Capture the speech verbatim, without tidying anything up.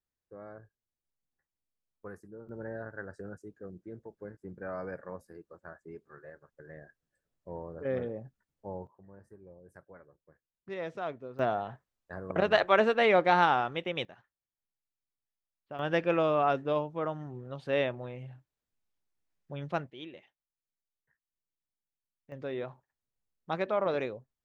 todas, por decirlo de una manera, relación así que un tiempo, pues siempre va a haber roces y cosas así, problemas, peleas, o, de acuerdo, Eh, o ¿cómo decirlo? Desacuerdos, pues. sí, exacto, o sea, Es algo por eso te, normal. por eso te digo que ajá, mitad y mitad. Solamente que los dos fueron, no sé, muy, muy infantiles, siento yo. Más que todo Rodrigo.